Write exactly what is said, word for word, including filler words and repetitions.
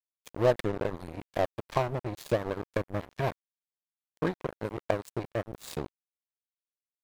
regularly at the Comedy Cellar in Manhattan, frequently as the M C.